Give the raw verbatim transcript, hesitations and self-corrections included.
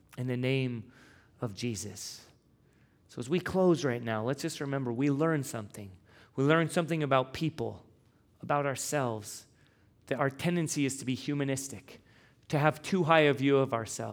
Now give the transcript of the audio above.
in the name of Jesus. So as we close right now, let's just remember we learned something. We learned something about people, about ourselves, that our tendency is to be humanistic, to have too high a view of ourselves.